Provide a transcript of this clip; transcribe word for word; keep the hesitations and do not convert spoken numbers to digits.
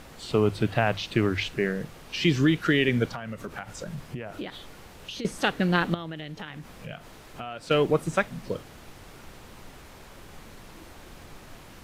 So it's attached to her spirit. She's recreating the time of her passing. Yeah. Yeah. She's stuck in that moment in time. Yeah. Uh, so what's the second clue?